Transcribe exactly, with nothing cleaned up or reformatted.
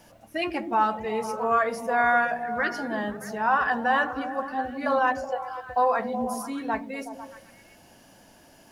think about this, or is there a resonance? Yeah, and then people can realize that, oh, I didn't see like this.